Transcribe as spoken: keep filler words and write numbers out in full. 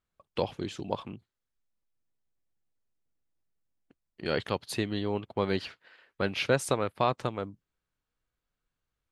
Doch, würde ich so machen. Ja, ich glaube zehn Millionen. Guck mal, wenn ich meine Schwester, mein Vater, mein